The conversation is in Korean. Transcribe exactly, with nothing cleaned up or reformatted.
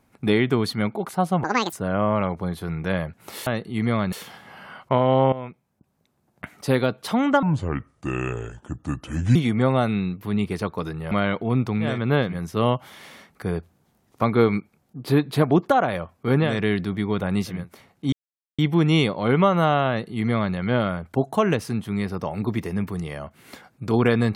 내일도 오시면 꼭 사서 먹어야겠어요 라고 보내주셨는데 유명한 어 제가 청담 살 때 그때 되게 유명한 분이 계셨거든요. 정말 온 동네면은 면서 그 방금 제, 제가 못 따라요. 왜냐를 누비고 다니시면 이, 이분이 얼마나 유명하냐면 보컬 레슨 중에서도 언급이 되는 분이에요. 노래는